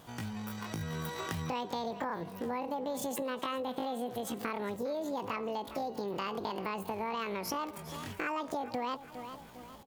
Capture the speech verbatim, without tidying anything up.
Traiterikom, μπορείτε επίσης να κάνετε χρήση της εφαρμογής για τάμπλετ και κινητά, αντικατεβάζετε δωρεάν ως app, αλλά και του app